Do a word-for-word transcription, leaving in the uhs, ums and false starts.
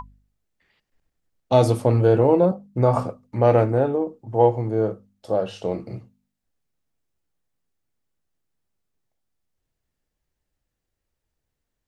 Also von Verona nach Maranello brauchen wir drei Stunden.